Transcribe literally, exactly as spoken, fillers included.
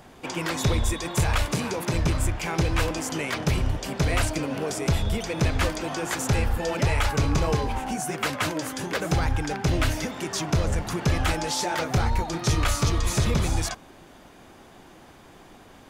Making his way to the top, he often gets a comment on his name. People keep asking him, was it given that birth or does it stand for an acronym? No, he's living proof, let him rock in the booth. He'll get you buzzing quicker than a shot of vodka with juice. Juice. Him in this